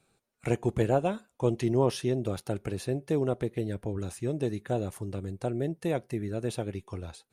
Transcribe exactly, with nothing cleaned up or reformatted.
Recuperada, continuó siendo hasta el presente una pequeña población dedicada fundamentalmente a actividades agrícolas.